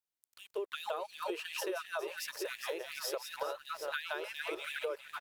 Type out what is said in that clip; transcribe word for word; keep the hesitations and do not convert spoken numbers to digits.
तो time equation से आप देख सकते हैं कि समान टाइम पीरियड